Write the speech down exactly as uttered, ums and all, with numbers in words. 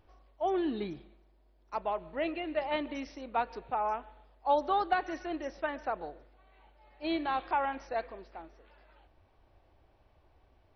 only about bringing the N D C back to power, although that is indispensable in our current circumstances.